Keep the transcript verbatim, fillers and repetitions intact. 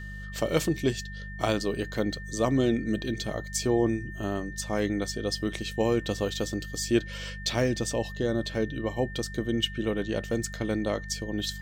veröffentlicht. Also ihr könnt sammeln mit Interaktion, äh, zeigen, dass ihr das wirklich wollt, dass euch das interessiert. Teilt das auch gerne, teilt überhaupt das Gewinnspiel oder die Adventskalenderaktion. Ich